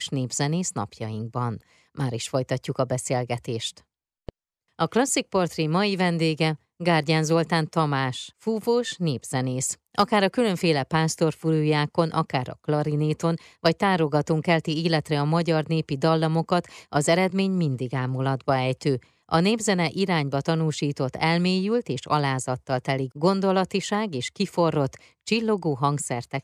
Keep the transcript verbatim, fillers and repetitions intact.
népzenész napjainkban. Már is folytatjuk a beszélgetést. A Klasszik Portré mai vendége Gárdján Zoltán Tamás, fúvós népzenész. Akár a különféle pásztorfülűjákon, akár a klarinéton, vagy tárogaton kelti életre a magyar népi dallamokat, az eredmény mindig ámulatba ejtő. A népzene irányba tanúsított elmélyült és alázattal teli gondolatiság és kiforrott, csillogó hangszertek